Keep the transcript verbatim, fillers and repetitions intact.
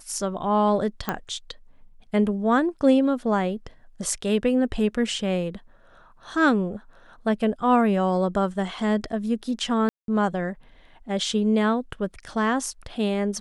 depths of all it touched, and one gleam of light, escaping the paper shade, hung like an aureole above the head of Yuki-chan's mother as she knelt with clasped hands